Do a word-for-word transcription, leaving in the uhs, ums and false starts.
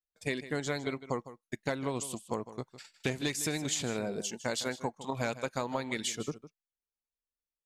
Tehlike önceden görüp korku. Dikkatli olursun korku. Reflekslerin güçlenir herhalde. Çünkü karşıdan korktuğun hayatta kalman gelişiyordur.